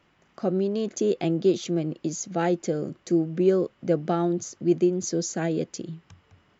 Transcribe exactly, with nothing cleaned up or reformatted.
community engagement is vital to build the bonds within society